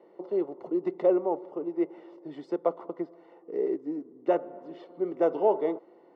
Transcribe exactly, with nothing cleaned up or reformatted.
Vous prenez des calmants, vous prenez des, je sais pas quoi, même de la drogue, hein.